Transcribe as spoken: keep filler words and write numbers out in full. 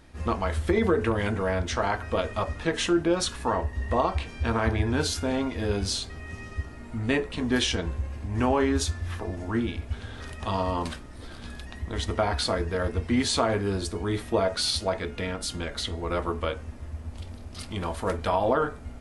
not my favorite Duran Duran track, but a picture disc for a buck. And I mean, this thing is mint condition, noise free. Um, there's the backside there. The B-side is the Reflex, like a dance mix or whatever, but you know, for a dollar,